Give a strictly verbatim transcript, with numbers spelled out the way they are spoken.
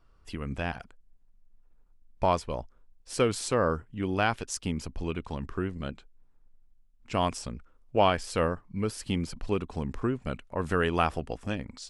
with you in that. Boswell. So, sir, you laugh at schemes of political improvement. Johnson. Why, sir, most schemes of political improvement are very laughable things.